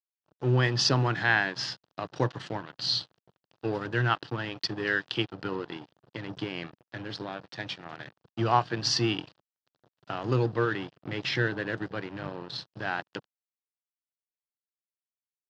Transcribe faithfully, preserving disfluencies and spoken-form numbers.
when someone has a poor performance or they're not playing to their capability in a game and there's a lot of attention on it, you often see uh, little birdie make sure that everybody knows that the